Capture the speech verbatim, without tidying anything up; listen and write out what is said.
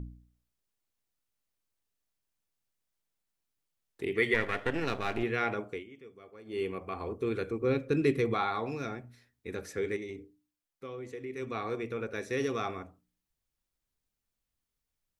Thì bây giờ bà tính là bà đi ra đậu kỹ rồi bà quay về mà bà hỏi tôi là tôi có tính đi theo bà không rồi, thì thật sự thì tôi sẽ đi theo bà bởi vì tôi là tài xế cho bà mà.